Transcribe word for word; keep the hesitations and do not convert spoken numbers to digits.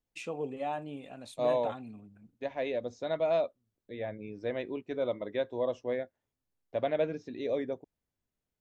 شغل يعني انا سمعت اه عنه يعني. دي حقيقة. بس انا بقى يعني زي ما يقول كده لما رجعت ورا شوية، طب انا بدرس الاي اي ده